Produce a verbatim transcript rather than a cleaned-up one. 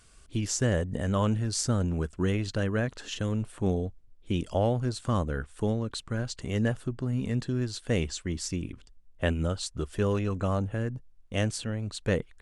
He said, and on his Son with rays direct shone full, he all his Father full expressed ineffably into his face received, and thus the filial Godhead answering spake.